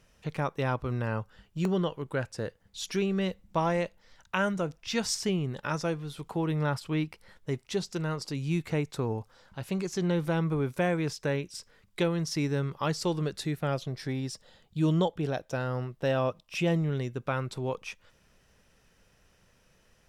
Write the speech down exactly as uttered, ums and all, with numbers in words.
Check out the album now. You will not regret it. Stream it, buy it. And I've just seen, as I was recording last week, they've just announced a U K tour. I think it's in November with various dates. Go and see them. I saw them at two thousand Trees. You'll not be let down. They are genuinely the band to watch.